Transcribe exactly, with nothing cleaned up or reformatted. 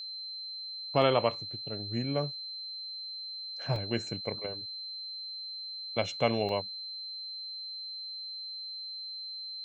Qual è la parte più tranquilla? Eh, questo è il problema. La città nuova.